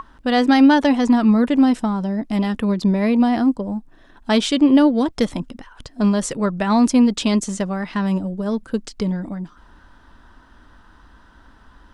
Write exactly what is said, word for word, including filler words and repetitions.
But as my mother has not murdered my father and afterwards married my uncle, I shouldn't know what to think about, unless it were balancing the chances of our having a well-cooked dinner or not.